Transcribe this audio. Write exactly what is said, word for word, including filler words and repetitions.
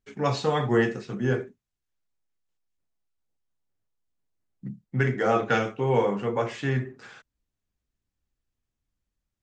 musculação aguenta, sabia? Obrigado, cara. Eu tô, eu já baixei